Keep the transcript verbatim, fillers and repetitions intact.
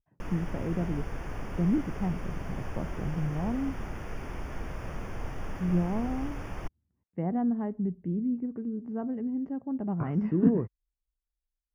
Michael W. Der nie bekannt ist, kann ich vorstellen. Den Namen, ja, wäre dann halt mit Baby gesammelt im Hintergrund, aber rein. Ach so.